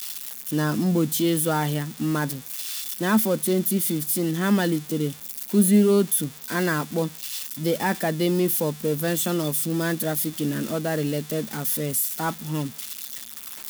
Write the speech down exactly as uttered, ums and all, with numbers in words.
na mgbochi ịzụ ahịa mmadụ. N'afọ twenty fifteen, ha malitere kụziri otu a na-akpọ The Academy for Prevention of Human Trafficking and Other Related Affairs (TAPHUM)